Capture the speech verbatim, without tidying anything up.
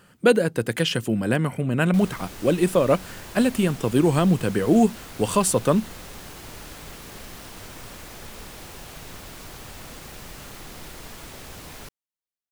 بدأت تتكشف ملامح من المتعة والإثارة التي ينتظرها متابعوه، وخاصة